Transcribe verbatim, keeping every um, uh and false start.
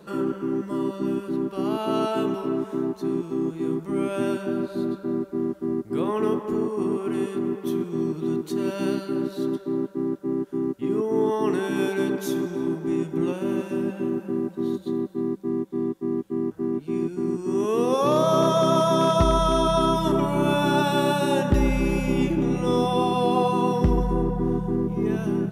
I'm all Bible to your breast, gonna put it to the test. You wanted it to be blessed. You already know, yeah.